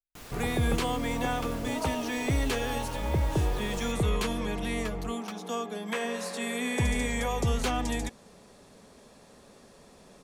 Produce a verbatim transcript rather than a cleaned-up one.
Привело меня в обитель жилисти. Все чувства умерли от рук жестокой мести. Ее глаза мне